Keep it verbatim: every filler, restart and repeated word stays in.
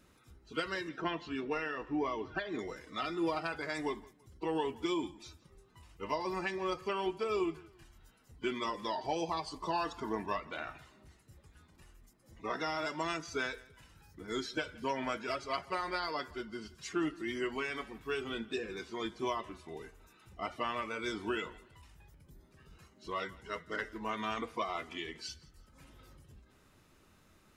So that made me constantly aware of who I was hanging with. And I knew I had to hang with thorough dudes. If I wasn't hanging with a thorough dude, then the, the whole house of cards could have been brought down. But I got that mindset. It stepped on my job. So I found out like the, the truth, either laying up in prison and dead. That's only two options for you. I found out that is real. So I got back to my nine to five gigs.